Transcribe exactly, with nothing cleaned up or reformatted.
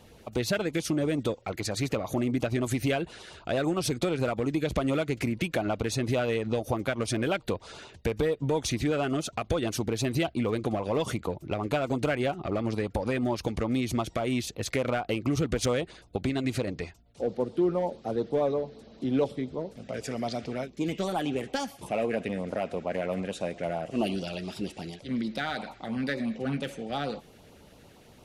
A pesar de que es un evento al que se asiste bajo una invitación oficial, hay algunos sectores de la política española que critican la presencia de don Juan Carlos en el acto. P P, Vox y Ciudadanos apoyan su presencia y lo ven como algo lógico. La bancada contraria, hablamos de Podemos, Compromís, Más País, Esquerra e incluso el P S O E, opinan diferente. Oportuno, adecuado y lógico. Me parece lo más natural. Tiene toda la libertad. Ojalá hubiera tenido un rato para ir a Londres a declarar. Una ayuda a la imagen de España. Invitar a un delincuente fugado